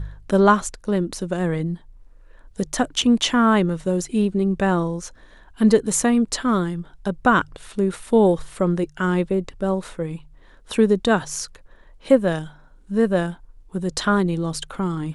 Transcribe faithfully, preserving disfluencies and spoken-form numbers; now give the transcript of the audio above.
the last glimpse of Erin, the touching chime of those evening bells, and at the same time a bat flew forth from the ivied belfry, through the dusk, hither, thither, with a tiny lost cry.